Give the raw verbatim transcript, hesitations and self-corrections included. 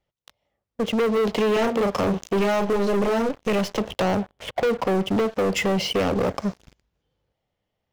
У тебя было три яблока, я одно забрал и растоптал. Сколько у тебя получилось яблоко?